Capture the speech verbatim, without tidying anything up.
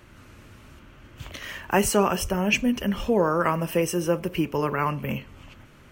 I saw astonishment and horror on the faces of the people around me.